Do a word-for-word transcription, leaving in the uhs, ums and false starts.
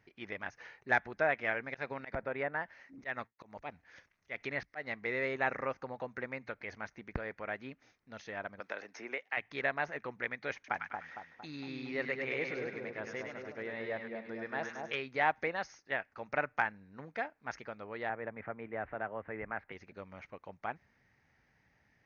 y demás. La putada que haberme casado con una ecuatoriana ya no como pan. Y aquí en España, en vez de el arroz como complemento, que es más típico de por allí, no sé, ahora me contarás en Chile, aquí era más el complemento es pan. pan, pan, pan. Y desde que eso, desde que me casé, no estoy con ella viviendo y demás, ella apenas, ya, comprar pan nunca, más que cuando voy a ver a mi familia a Zaragoza y demás, que sí que comemos con pan.